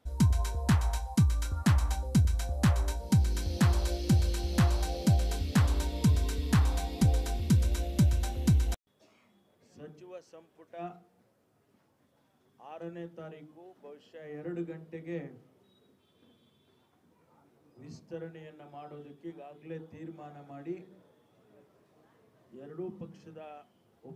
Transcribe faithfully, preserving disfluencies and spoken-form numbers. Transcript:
ಸಚಿವ ಸಂಪುಟ ಆರನೇ ತಾರೀಕು ಬಹುಶಃ ಎರಡು ಗಂಟೆಗೆ ವಿಸ್ತರಣೆಯನ್ನು ಮಾಡೋದಕ್ಕೆ ಈಗಾಗಲೇ ತೀರ್ಮಾನ ಮಾಡಿ ಎರಡೂ ಪಕ್ಷದ